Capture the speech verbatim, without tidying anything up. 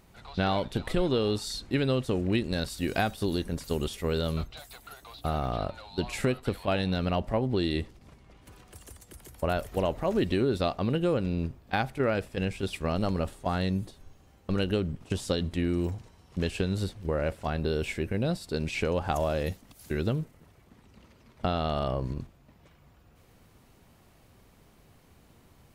Now, to kill those, even though it's a weakness, you absolutely can still destroy them. Uh, the trick to fighting them, and I'll probably... What, I, what I'll probably do is I'll, I'm going to go and, after I finish this run, I'm going to find... I'm going to go just like do missions where I find a Shrieker Nest and show how I clear them. Um...